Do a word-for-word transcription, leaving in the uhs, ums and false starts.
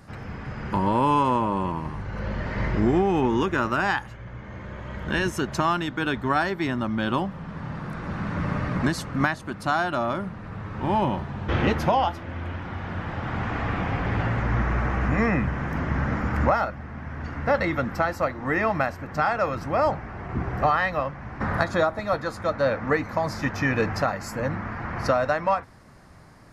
Oh, whoa, look at that. There's a tiny bit of gravy in the middle. And this mashed potato, oh, it's hot. Mmm, wow, that even tastes like real mashed potato as well. Oh, hang on. Actually, I think I just got the reconstituted taste then. So they might